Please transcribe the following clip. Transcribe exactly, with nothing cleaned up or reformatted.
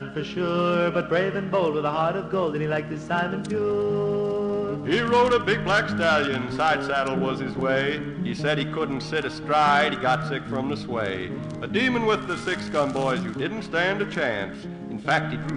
For sure, but brave and bold with a heart of gold, and he liked his Simon pure. He rode a big black stallion, side saddle was his way. He said he couldn't sit astride, he got sick from the sway. A demon with the six gun boys who didn't stand a chance. In fact, he drew